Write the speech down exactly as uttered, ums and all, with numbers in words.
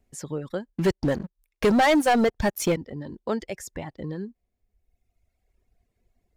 Röhre widmen. Gemeinsam mit PatientInnen und ExpertInnen